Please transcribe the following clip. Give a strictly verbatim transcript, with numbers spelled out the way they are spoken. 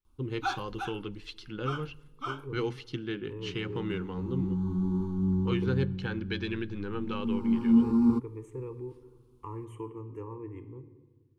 Hep sağda solda bir fikirler var ve o fikirleri şey yapamıyorum, anladın mı? O yüzden hep kendi bedenimi dinlemem daha doğru geliyor bana. Mesela bu aynı sorudan devam edeyim ben.